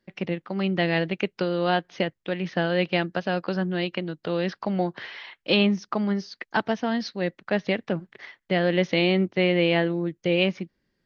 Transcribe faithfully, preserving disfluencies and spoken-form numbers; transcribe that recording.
a querer como indagar de que todo ha- se ha actualizado, de que han pasado cosas nuevas y que no todo es como en, como en su- ha pasado en su época, ¿cierto? De adolescente, de adultez